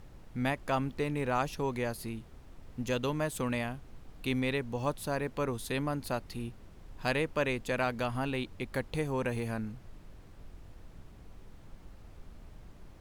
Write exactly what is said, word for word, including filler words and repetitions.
ਮੈਂ ਕੰਮ 'ਤੇ ਨਿਰਾਸ਼ ਹੋ ਗਿਆ ਸੀ ਜਦੋਂ ਮੈਂ ਸੁਣਿਆ ਕਿ ਮੇਰੇ ਬਹੁਤ ਸਾਰੇ ਭਰੋਸੇਮੰਦ ਸਾਥੀ ਹਰੇ ਭਰੇ ਚਰਾਗਾਹਾਂ ਲਈ ਇਕੱਠੇ ਹੋ ਰਹੇ ਹਨ।